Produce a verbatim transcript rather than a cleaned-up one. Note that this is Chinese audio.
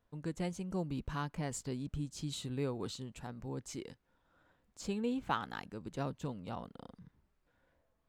勇哥占星共笔 Podcast 的 E P 七十六，我是传播姐。情理法哪一个比较重要呢？